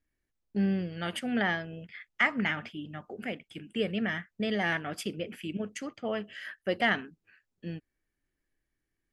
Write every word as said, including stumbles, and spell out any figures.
Ừ, nói chung là app nào thì nó cũng phải kiếm tiền ấy mà, nên là nó chỉ miễn phí một chút thôi. Với cả